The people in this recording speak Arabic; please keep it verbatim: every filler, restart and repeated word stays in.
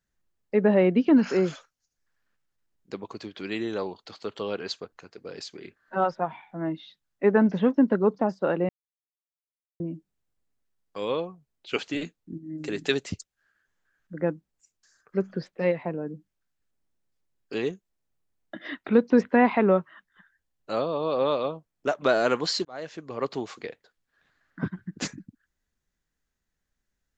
ايه ده؟ هي دي كانت ايه؟ لما كنت بتقولي لي لو تختار تغير اسمك هتبقى اسم ايه؟ اه صح، ماشي. ايه ده، انت شفت انت جاوبت على السؤالين. اه شفتي؟ مم، كرياتيفيتي. بجد. بلوت تويستاية حلوة دي. ايه؟ بلوت تويستاية حلوة. اه اه اه اه لا بقى انا بصي معايا في بهارات ومفاجآت.